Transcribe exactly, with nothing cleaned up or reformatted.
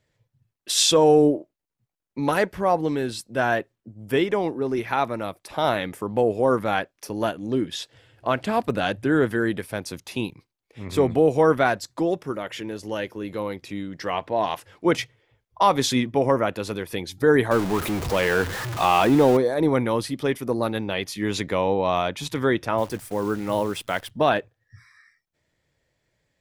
So my problem is that they don't really have enough time for Bo Horvat to let loose. On top of that, they're a very defensive team. Mm-hmm. So Bo Horvat's goal production is likely going to drop off, which obviously Bo Horvat does other things. Very hardworking player. Uh, you know, anyone knows he played for the London Knights years ago. Uh, just a very talented forward in all respects. But